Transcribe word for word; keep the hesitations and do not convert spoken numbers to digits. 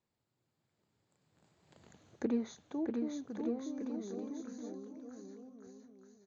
преступник